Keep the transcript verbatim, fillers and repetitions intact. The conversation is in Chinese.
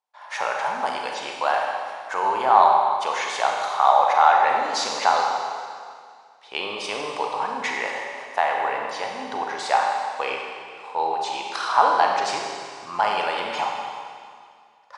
设这么一个机关，主要就是想考察人性善恶。品行不端之人，在无人监督之下，会投起贪婪之心，昧了银票。